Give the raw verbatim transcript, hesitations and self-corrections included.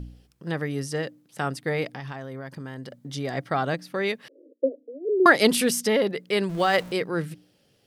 Never used it. Sounds great. I highly recommend G I products for you. More interested in what it reveals